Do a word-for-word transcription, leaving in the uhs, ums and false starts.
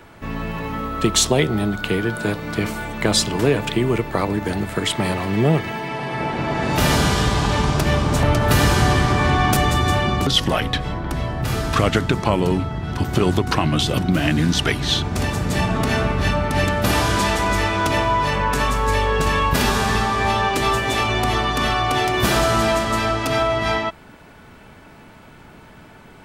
Deke Slayton indicated that if Gus had lived, he would have probably been the first man on the moon. This flight, Project Apollo fulfilled the promise of man in space.